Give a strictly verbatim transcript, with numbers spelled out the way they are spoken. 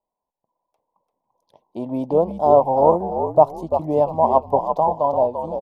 Il lui donne un rôle particulièrement important dans la vie